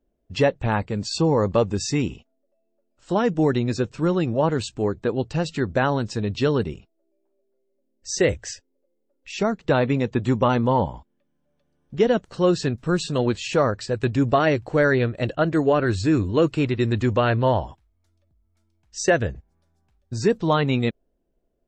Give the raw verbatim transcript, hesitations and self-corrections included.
jetpack and soar above the sea. Flyboarding is a thrilling water sport that will test your balance and agility. six. Shark diving at the Dubai Mall. Get up close and personal with sharks at the Dubai Aquarium and Underwater Zoo located in the Dubai Mall. seven. Zip lining and